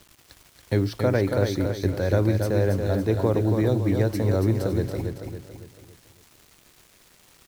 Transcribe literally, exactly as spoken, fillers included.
Euskara ikasi eta erabiltzearen aldeko argudioak bilatzen gabiltza beti.